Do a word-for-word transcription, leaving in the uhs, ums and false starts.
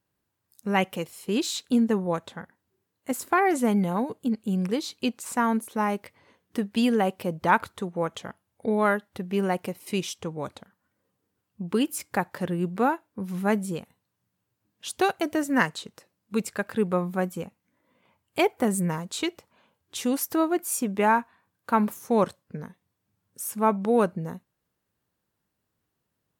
Like a fish in the water. As far as I know, in English it sounds like to be like a duck to water or to be like a fish to water. Быть как рыба в воде. Что это значит, быть как рыба в воде? Это значит чувствовать себя комфортно, свободно.